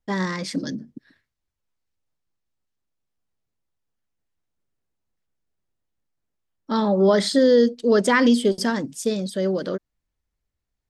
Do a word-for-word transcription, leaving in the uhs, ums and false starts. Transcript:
啊什么的。嗯，我是我家离学校很近，所以我都